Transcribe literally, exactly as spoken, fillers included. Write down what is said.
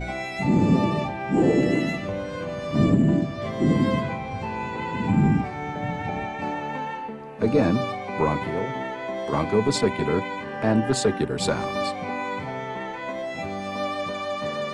Again, bronchial, bronchovesicular, and vesicular sounds.